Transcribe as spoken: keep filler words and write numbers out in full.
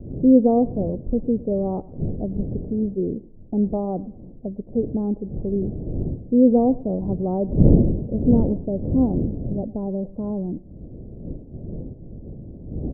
He is also Pussy Ferox of the Sakizzi and Bob of the Cape Mounted Police. These also have lied to me, if not with their tongue, yet by their silence.